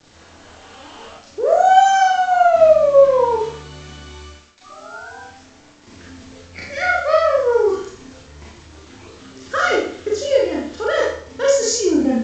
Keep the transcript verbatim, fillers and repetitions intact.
Hi, it's me again, Toadette. Nice to see you again.